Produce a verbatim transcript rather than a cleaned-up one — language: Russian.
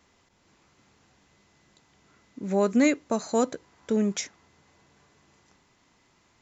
водный поход тунч